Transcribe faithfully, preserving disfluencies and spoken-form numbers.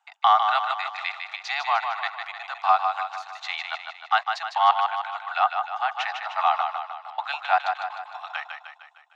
ആന്ധ്രാപ്രദേശിലെ വിജയവാഡയുടെ വിവിധ ഭാഗങ്ങളിൽ സ്ഥിതി ചെയ്യുന്ന അഞ്ച് പാറക്കെട്ടുകളുള്ള ഗുഹാക്ഷേത്രങ്ങളാണ് മുഗൾ രാജ ഗുഹകൾ.